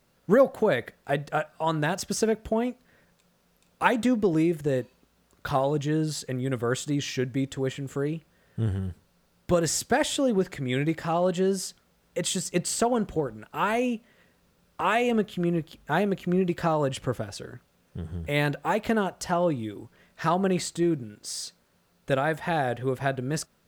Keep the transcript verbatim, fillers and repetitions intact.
Real quick, I, I, on that specific point, I do believe that colleges and universities should be tuition free, mm-hmm. but especially with community colleges, it's just it's so important. I I am a community I am a community college professor, mm-hmm. and I cannot tell you how many students that I've had who have had to miss